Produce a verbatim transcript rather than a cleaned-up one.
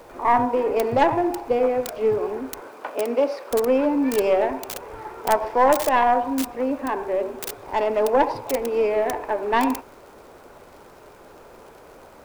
On the eleventh day of June, in this Korean year of four thousand three hundred, and in the Western year of nineteen